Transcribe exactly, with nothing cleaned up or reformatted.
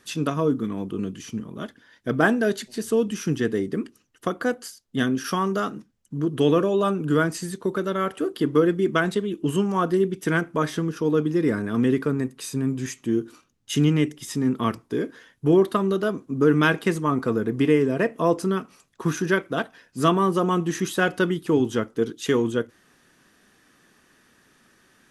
için daha uygun olduğunu düşünüyorlar. Ya ben de açıkçası o düşüncedeydim. Fakat yani şu anda bu dolara olan güvensizlik o kadar artıyor ki böyle bir bence bir uzun vadeli bir trend başlamış olabilir yani. Amerika'nın etkisinin düştüğü, Çin'in etkisinin arttığı. Bu ortamda da böyle merkez bankaları, bireyler hep altına koşacaklar. Zaman zaman düşüşler tabii ki olacaktır, şey olacak.